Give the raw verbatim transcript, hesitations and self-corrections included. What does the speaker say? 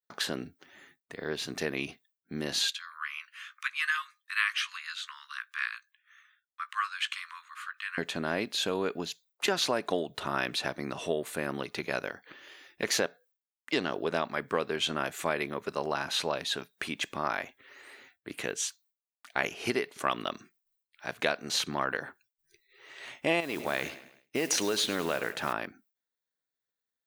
and there isn't any mist or rain. But, you know, it actually isn't all that bad. My brothers came over for dinner tonight, so it was just like old times having the whole family together. Except, you know, without my brothers and I fighting over the last slice of peach pie. Because I hid it from them. I've gotten smarter. Anyway, it's listener letter time.